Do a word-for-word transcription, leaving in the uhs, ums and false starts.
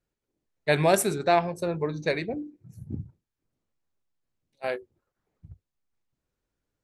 كان المؤسس بتاعه محمد سامي البارودي تقريبا. ايوه.